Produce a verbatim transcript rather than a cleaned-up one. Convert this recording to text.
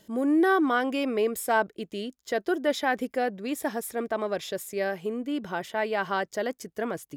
मुन्ना माँगे मेमसाब् इति चतुर्दशाधिक द्विसहस्रं तमवर्षस्य हिन्दी भाषायाः चलच्चित्रम् अस्ति।